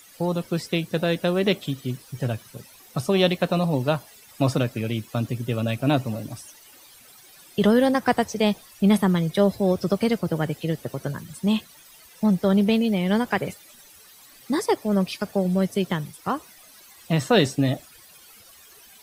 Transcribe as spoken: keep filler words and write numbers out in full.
購読していただいた上で聞いていただくと。まあ、そういうやり方の方が、おそらくより一般的ではないかなと思います。いろいろな形で皆様に情報を届けることができるってことなんですね。本当に便利な世の中です。なぜこの企画を思いついたんですか？え、そうですね。